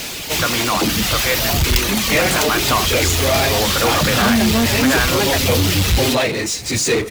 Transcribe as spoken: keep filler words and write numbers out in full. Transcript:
จะมีหนอนประเภทนึงที่สามารถเจาะอยู่โครงกระดูกเข้าไปได้เพราะฉะนั้น